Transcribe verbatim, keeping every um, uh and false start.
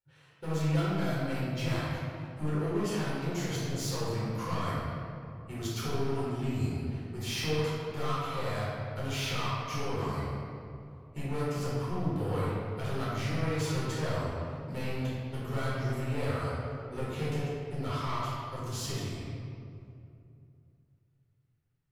There was a young man named Jack who had always had an interest in solving crime. He was tall and lean, with short, dark hair and a sharp jawline. He worked as a pool boy at a luxurious hotel named the Grand Riviera, located in the heart of the city.